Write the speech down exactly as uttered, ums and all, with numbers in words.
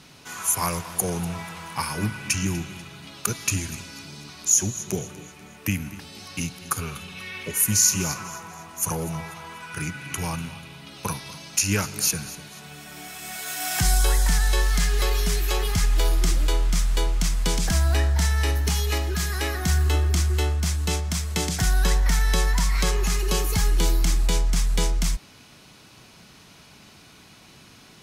Falcon Audio Kediri, support tim Eagle Official from Ridwan Production.